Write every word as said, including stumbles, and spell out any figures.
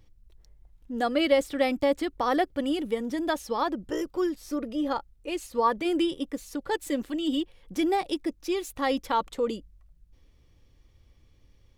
नमें रैस्टोरैंटै च पालक पनीर व्यंजन दा सोआद बिलकुल सुर्गी हा। एह् सोआदें दी इक सुखद सिम्फनी ही जि'न्नै इक चिर स्थाई छाप छोड़ी।